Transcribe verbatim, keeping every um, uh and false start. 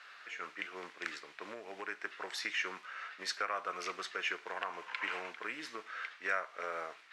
пільговим проїздом. Тому говорити про всіх, що міська рада не забезпечує програми по пільговому проїзду, я